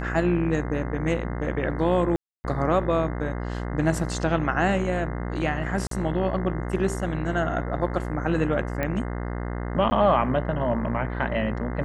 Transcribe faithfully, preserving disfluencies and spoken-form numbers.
محل ب- بم- ب- بإيجاره، كهرباء، ب- بناس هتشتغل معايا. يعني حاسس الموضوع أكبر بكتير لسه من إن أنا أفكر في المحل دلوقتي، فاهمني؟ ما اه عامة هو معاك حق، يعني انت ممكن